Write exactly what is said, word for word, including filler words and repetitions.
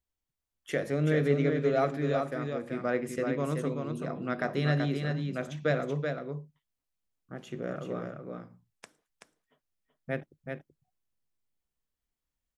Cioè, secondo me vedi, capito, le altre due a fianco, mi pare che sia tipo, non so come si chiama, una catena di isola, un arcipelago? Arcipelago? Arcipelago, eh. Met- met-